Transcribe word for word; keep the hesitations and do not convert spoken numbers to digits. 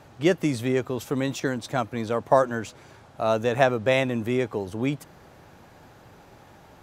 get these vehicles from insurance companies, our partners uh, that have abandoned vehicles. We